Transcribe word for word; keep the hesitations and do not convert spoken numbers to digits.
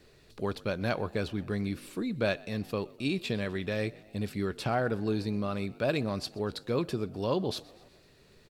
Sportsbet Network, as we bring you free bet info each and every day. And if you are tired of losing money betting on sports, go to the Global